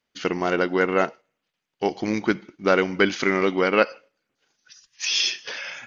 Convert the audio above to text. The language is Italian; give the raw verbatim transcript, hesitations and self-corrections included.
fermare la guerra o comunque dare un bel freno alla guerra. Sì.